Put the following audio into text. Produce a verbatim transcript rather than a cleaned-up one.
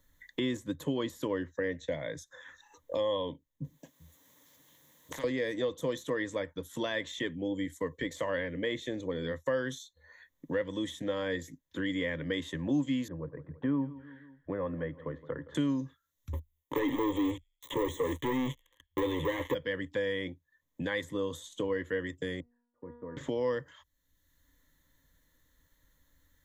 is the Toy Story franchise. Um, so yeah, you know, Toy Story is like the flagship movie for Pixar Animations, one of their first, revolutionized three D animation movies and what they could do. Went on to make Toy Story two. Great movie. Toy Story three really wrapped up everything. Nice little story for everything. Toy Story four.